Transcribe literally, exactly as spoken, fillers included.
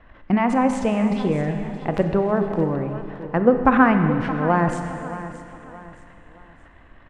And as I stand here at the door of glory, I look behind me for the last